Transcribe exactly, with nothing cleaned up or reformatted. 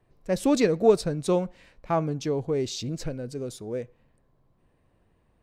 在缩减的过程中，他们就会形成了这个所谓